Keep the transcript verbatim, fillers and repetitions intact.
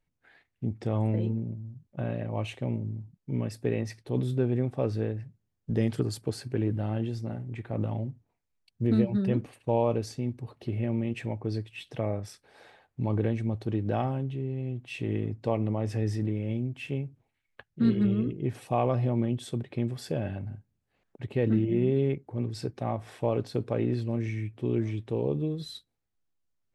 Sei. Então, é, eu acho que é um- uma experiência que todos deveriam fazer dentro das possibilidades, né, de cada um. Viver um Uhum. tempo fora, assim, porque realmente é uma coisa que te traz uma grande maturidade, te torna mais resiliente Uhum. e, e fala realmente sobre quem você é, né? Porque Uhum. ali, quando você está fora do seu país, longe de tudo, de todos,